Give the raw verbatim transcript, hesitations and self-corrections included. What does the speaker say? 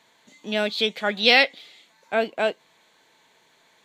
No shade card yet. Uh, uh,